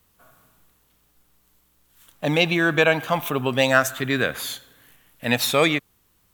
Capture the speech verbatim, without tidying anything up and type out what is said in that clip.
And maybe you're a bit uncomfortable being asked to do this. And if so, you